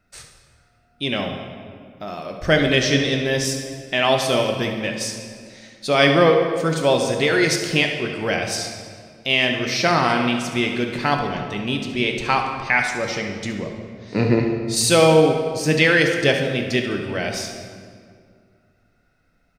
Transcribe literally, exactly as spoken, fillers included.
you know, uh, premonition in this, and also a big miss. So I wrote, first of all, Za'Darius can't regress, and Rashawn needs to be a good complement. They need to be a top pass rushing duo. Mm-hmm. So Za'Darius definitely did regress.